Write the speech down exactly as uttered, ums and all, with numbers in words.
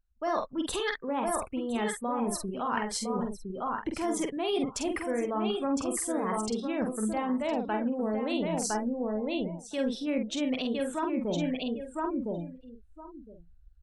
Well, we can't risk well, being as long as we ought to, because it mayn't take very long for Uncle Silas to hear from down there by New Orleans. By New Orleans, he'll hear Jim ain't from there. Jim ain't from there.